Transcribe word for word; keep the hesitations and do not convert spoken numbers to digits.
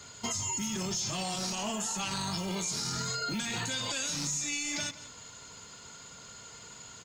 piros holofához, megkötöm szívem.